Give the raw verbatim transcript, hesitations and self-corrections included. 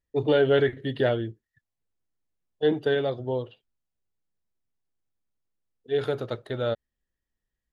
الله يبارك فيك يا حبيبي. انت ايه الاخبار؟ ايه خططك كده؟